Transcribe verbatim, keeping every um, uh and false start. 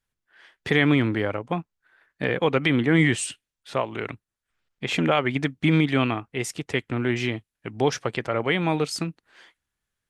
Premium bir araba. E, o da bir milyon yüz sallıyorum. E şimdi abi gidip bir milyona eski teknoloji e, boş paket arabayı mı alırsın?